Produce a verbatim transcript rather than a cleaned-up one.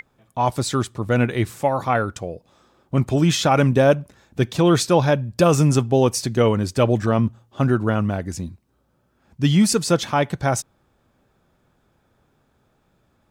Officers prevented a far higher toll. When police shot him dead, the killer still had dozens of bullets to go in his double-drum hundred-round magazine. The use of such high-capacity